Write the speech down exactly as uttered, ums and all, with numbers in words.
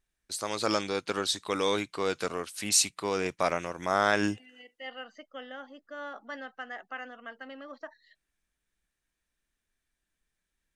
Estamos hablando de terror psicológico, de terror físico, de paranormal. Eh, terror psicológico, bueno, pana- paranormal también me gusta.